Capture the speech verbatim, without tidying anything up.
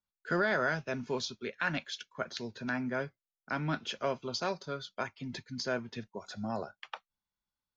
Carrera then forcibly annexed Quetzaltenango and much of Los Altos back into conservative Guatemala.